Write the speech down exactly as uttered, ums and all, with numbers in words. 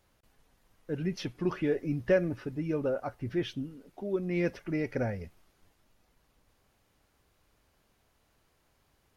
It lytse ploechje yntern ferdielde aktivisten koe neat klear krije.